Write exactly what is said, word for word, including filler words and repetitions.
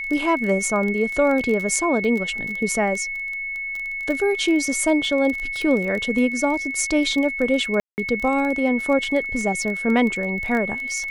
We have this on the authority of a solid Englishman, who says, "The virtues essential and peculiar to the exalted station of British worthy to bar the unfortunate possessor from entering paradise."